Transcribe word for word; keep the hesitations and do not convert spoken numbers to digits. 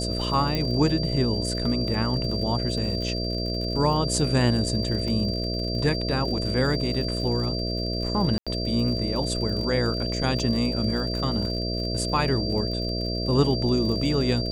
of high wooded hills coming down to the water's edge. Broad savannas intervene, decked out with variegated flora, prominent being the elsewhere rare Atraginae americana, the spiderwort, the little blue lobelia,